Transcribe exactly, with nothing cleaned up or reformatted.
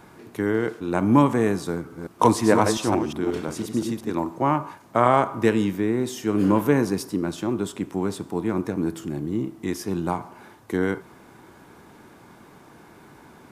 que la mauvaise considération de la sismicité dans le coin a dérivé sur une mauvaise estimation de ce qui pouvait se produire en termes de tsunami, et c'est là que